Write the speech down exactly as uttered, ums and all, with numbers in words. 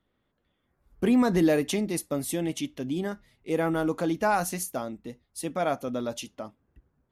Prima della recente espansione cittadina era una località a sé stante, separata dalla città.